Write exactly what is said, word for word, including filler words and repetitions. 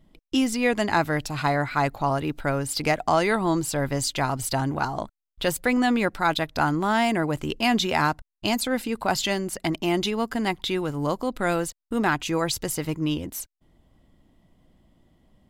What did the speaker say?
Easier than ever to hire high-quality pros to get all your home service jobs done well. Just bring them your project online or with the Angie app, answer a few questions, and Angie will connect you with local pros who match your specific needs.